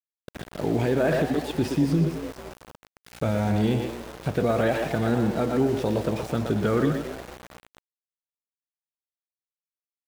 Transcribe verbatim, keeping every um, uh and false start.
وهيبقى اخر ماتش في السيزون، فيعني ايه هتبقى ريحت كمان من قبله، وان شاء الله تبقى حسمت الدوري.